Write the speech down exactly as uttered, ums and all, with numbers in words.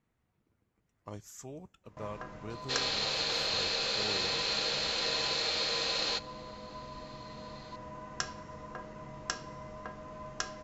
I thought about whether we should